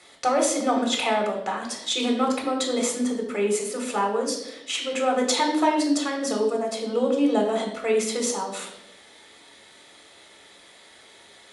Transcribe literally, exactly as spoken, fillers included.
Doris did not much care about that. She had not come out to listen to the praises of flowers. She would rather ten thousand times over that her lordly lover had praised herself.